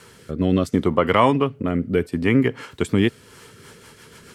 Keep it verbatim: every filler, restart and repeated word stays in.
но у нас нету бэкграунда, нам дайте деньги. То есть, ну, есть